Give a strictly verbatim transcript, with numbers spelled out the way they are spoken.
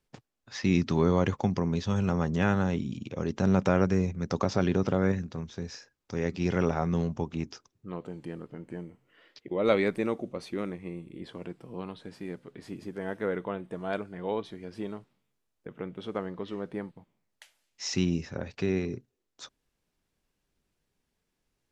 Sí, tuve varios compromisos en la mañana y ahorita en la tarde me toca salir otra vez, entonces estoy aquí relajándome un poquito. No, te entiendo, te entiendo. Igual la vida tiene ocupaciones y, y sobre todo no sé si, de- si, si tenga que ver con el tema de los negocios y así, ¿no? De pronto eso también consume tiempo. Sí, sabes que